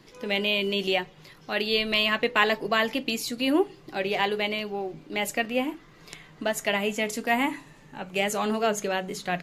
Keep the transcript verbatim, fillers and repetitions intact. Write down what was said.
तो मैंने नहीं लिया। और ये मैं यहाँ पे पालक उबाल के पीस चुकी हूँ और ये आलू मैंने वो मैश कर दिया है। बस कढ़ाई चढ़ चुका है, अब गैस ऑन होगा उसके बाद स्टार्ट